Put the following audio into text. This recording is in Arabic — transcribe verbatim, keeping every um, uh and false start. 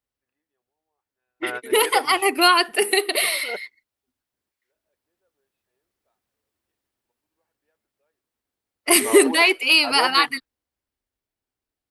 احنا كده انا مش جوعت. لا كده مش هينفع. المفروض الواحد بيعمل دايت. طب معقول؟ دايت ايه بقى هنعمل بعد